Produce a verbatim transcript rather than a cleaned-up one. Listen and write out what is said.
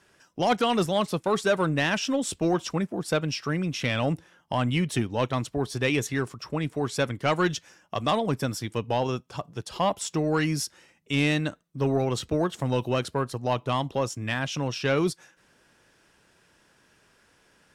Locked On has launched the first ever national sports twenty-four seven streaming channel on YouTube. Locked On Sports Today is here for twenty-four seven coverage of not only Tennessee football, but the top, the top stories in the world of sports from local experts of Locked On, plus national shows.